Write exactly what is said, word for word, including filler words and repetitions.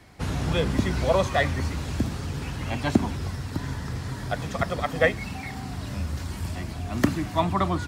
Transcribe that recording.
পুরো বেশি বড় স্টাইল দিছি অ্যাডজাস্ট করুন আচ্ছা আচ্ছা আচ্ছা গাই আমি তো কমফোর্টেবল